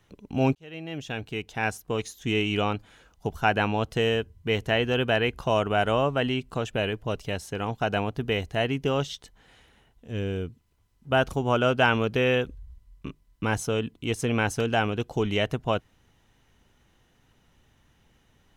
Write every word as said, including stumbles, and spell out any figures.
منکر این نمیشم که کست باکس توی ایران خب خدمات بهتری داره برای کاربرا، ولی کاش برای پادکسترام خدمات بهتری داشت. بعد خب حالا در مورد مسائل، یه سری مسائل در مورد کلیت پاد